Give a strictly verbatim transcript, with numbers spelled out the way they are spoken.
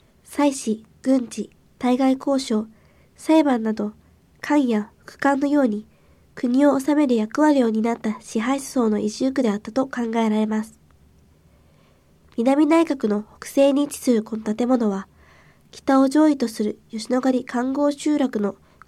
祭祀、軍事、対外交渉、裁判など、官や副官のように国を治める役割を担った支配層の一翼であったと考えられます。南内閣の北西に位置するこの建物は、北を上位とする吉野ヶ里環合集落の